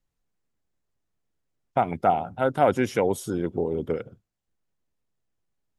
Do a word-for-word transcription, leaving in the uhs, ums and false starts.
放大，他他有去修饰过，就对了。